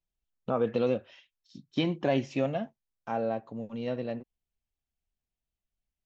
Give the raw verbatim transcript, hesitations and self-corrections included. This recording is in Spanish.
No, a ver, te lo digo. ¿Quién traiciona a la comunidad de la